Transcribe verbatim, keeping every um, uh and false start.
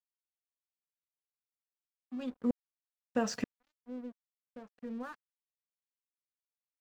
Oui, oui, parce que oui, oui, parce que moi